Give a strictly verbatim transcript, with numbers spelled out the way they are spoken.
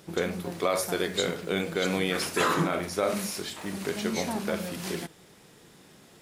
pentru clustere, că încă nu este finalizat, să știm pe ce vom putea fi.